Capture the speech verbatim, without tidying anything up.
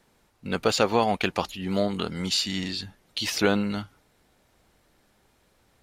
Ne pas savoir en quelle partie du monde Mrs Kethlen